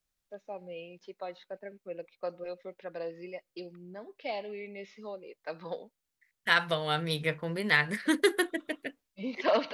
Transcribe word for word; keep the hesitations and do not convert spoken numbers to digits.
Pessoalmente, pode ficar tranquila que quando eu for pra Brasília, eu não quero ir nesse rolê, tá bom? Tá bom, amiga, combinado. Então